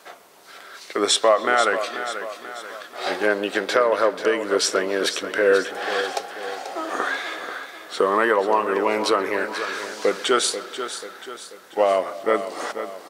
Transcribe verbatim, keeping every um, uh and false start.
to the Spotmatic. Again, you can tell how big this thing is compared. So, and I got a longer lens on here, but just, wow, that,